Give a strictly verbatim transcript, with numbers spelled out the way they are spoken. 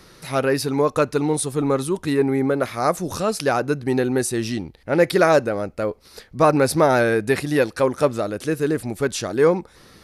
الرئيس المؤقت المنصف المرزوقي ينوي منح عفو خاص لعدد من المساجين. أنا كالعادة معناتها بعد ما سمع داخلية لقوا القبض على ثلاثة آلاف مفتش عليهم